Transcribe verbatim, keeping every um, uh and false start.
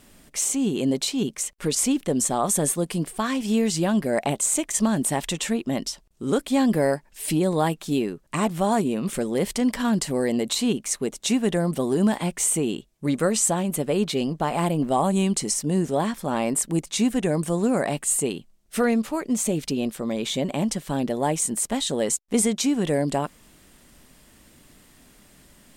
C in the cheeks perceived themselves as looking five years younger at six months after treatment. Look younger, feel like you. Add volume for lift and contour in the cheeks with Juvederm Voluma X C. Reverse signs of aging by adding volume to smooth laugh lines with Juvederm Volure X C. For important safety information and to find a licensed specialist, visit Juvederm dot com.